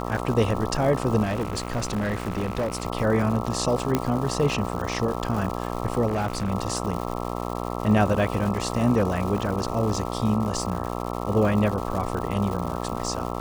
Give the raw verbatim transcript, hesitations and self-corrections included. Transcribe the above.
After they had retired for the night, it was customary for the adults to carry on a desultory conversation for a short time before lapsing into sleep. And now that I could understand their language, I was always a keen listener, although I never proffered any remarks myself.